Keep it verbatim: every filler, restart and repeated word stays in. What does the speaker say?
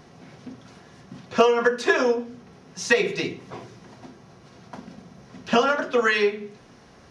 Pillar number two, safety. Pillar number three,